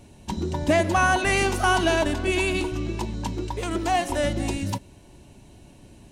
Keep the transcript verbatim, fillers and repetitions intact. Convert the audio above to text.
Take my leaves and let it be. Pure messages.